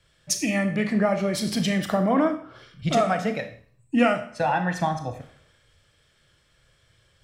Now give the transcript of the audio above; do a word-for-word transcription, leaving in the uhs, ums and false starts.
And big congratulations to James Carmona. He took uh, my ticket. Yeah. So I'm responsible for it.